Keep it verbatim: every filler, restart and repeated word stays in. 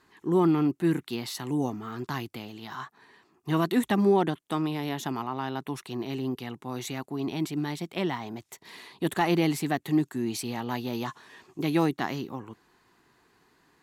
luonnon pyrkiessä luomaan taiteilijaa. He ovat yhtä muodottomia ja samalla lailla tuskin elinkelpoisia kuin ensimmäiset eläimet, jotka edelsivät nykyisiä lajeja ja joita ei ollut.